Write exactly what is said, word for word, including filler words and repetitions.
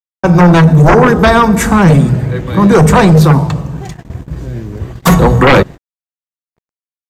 On that glory bound train. We're going to do a train song. Don't break.